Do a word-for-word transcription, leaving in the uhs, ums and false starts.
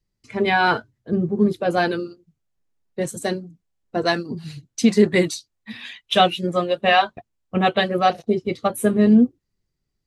Ich kann ja ein Buch nicht bei seinem, wie ist das denn, bei seinem Titelbild judgen, so ungefähr. Und habe dann gesagt, okay, ich gehe trotzdem hin.